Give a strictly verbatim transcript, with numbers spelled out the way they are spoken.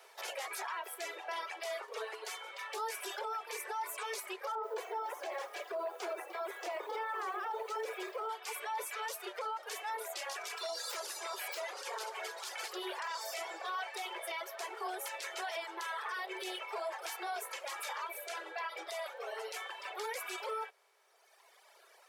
Die ganze Apfelband mit Grün. Wo ist die Kokosnuss, wo ist die Kokosnuss? Wer hat die Kokosnuss geklaut? Wo ist die Kokosnuss, wo ist die Kokosnuss? Wer hat die Kokosnuss geklaut? Die Apfelbraut denkt selbst beim Kuss nur immer an die Kokosnuss. Die ganze Apfelbande brüllt. Wo ist die Kokosnuss?